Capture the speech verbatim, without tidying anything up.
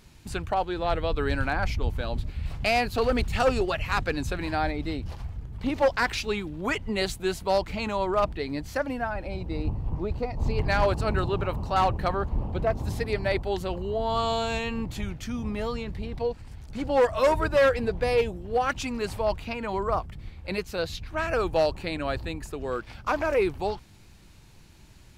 and probably a lot of other international films. And so let me tell you what happened in seventy-nine A D. People actually witnessed this volcano erupting. In seventy-nine A D, we can't see it now, it's under a little bit of cloud cover, but that's the city of Naples, of one to two million people. People were over there in the bay watching this volcano erupt. And it's a stratovolcano, I think is the word. I'm not a vol